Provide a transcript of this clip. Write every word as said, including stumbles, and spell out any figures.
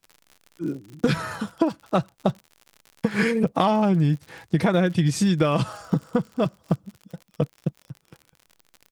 啊，你你看的还挺细的。